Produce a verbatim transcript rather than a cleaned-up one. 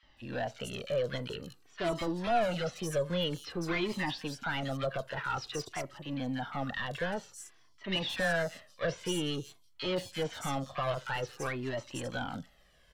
U S D A lending. So below, you'll see the link to where you can actually find and look up the house just by putting in the home address to make sure or see if this home qualifies for a U S D A loan.